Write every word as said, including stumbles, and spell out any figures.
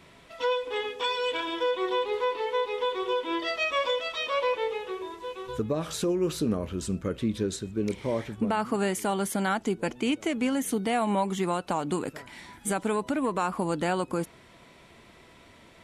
Bachove solo sonate i partite bile su deo mog života oduvek. Zapravo prvo Bachovo delo koje